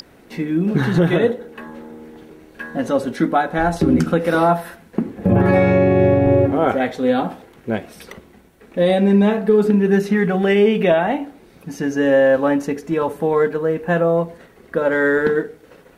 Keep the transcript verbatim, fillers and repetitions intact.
two, which is good. That's also true bypass, so when you click it off, ah, it's actually off. Nice. And then that goes into this here delay guy. This is a Line six D L four delay pedal. Got our